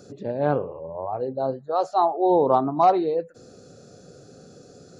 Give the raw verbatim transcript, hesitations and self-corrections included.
जय ललिता जो असां उहो रनमारी